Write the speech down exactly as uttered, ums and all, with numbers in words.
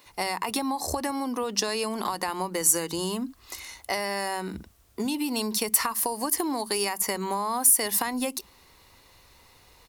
اگه ما خودمون رو جای اون آدما بذاریم میبینیم که تفاوت موقعیت ما صرفاً یک